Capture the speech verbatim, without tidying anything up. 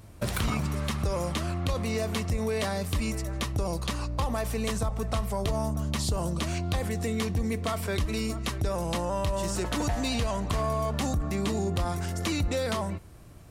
No be everything where I fit talk. All my feelings I put them for one song. Everything you do me perfectly done. She say put me on call, book the Uber, still there on.